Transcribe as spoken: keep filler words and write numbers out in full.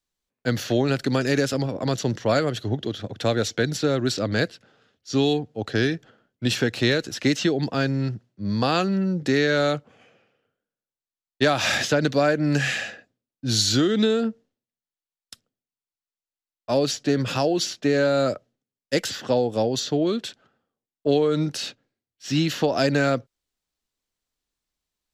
empfohlen, hat gemeint, ey, der ist am Amazon Prime, habe ich geguckt, Octavia Spencer, Riz Ahmed, so, okay, nicht verkehrt. Es geht hier um einen Mann, der ja, seine beiden Söhne aus dem Haus der Ex-Frau rausholt und sie vor einer